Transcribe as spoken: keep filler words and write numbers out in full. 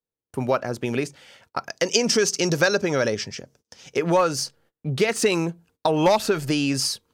from what has been released, uh, an interest in developing a relationship. It was getting a lot of these